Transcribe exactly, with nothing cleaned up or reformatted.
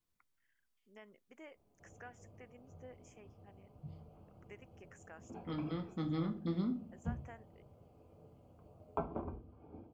Yani bir de kıskançlık dediğimizde şey hani dedik ki kıskançlık Hı hı, hı hı, hı hı. zaten